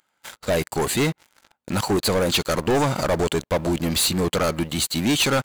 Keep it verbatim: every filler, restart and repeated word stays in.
High Coffee находится в Ранчо Кордова, работает по будням с семи утра до десяти вечера.